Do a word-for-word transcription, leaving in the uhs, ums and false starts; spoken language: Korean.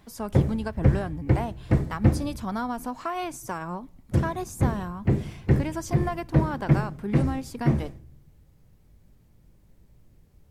그래서 기분이가 별로였는데 남친이 전화와서 화해했어요. 잘했어요. 그래서 신나게 통화하다가 볼륨할 시간 됐